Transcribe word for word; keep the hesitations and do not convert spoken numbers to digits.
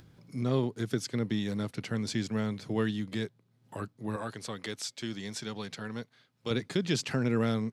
know if it's going to be enough to turn the season around to where you get, where Arkansas gets to the N C double A tournament, but it could just turn it around